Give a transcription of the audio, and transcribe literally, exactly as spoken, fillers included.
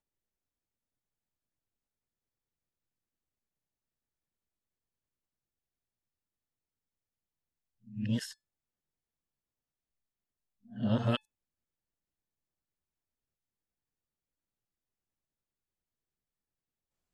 Isso. Aham.